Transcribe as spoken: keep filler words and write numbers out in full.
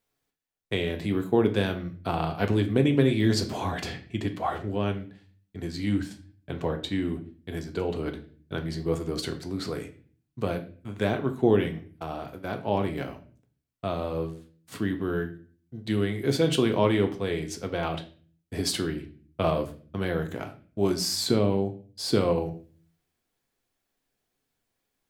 and he recorded them, uh, I believe, many, many years apart. He did part one in his youth and part two in his adulthood, and I'm using both of those terms loosely. But that recording, uh, that audio of Freeberg doing essentially audio plays about the history of America was so, so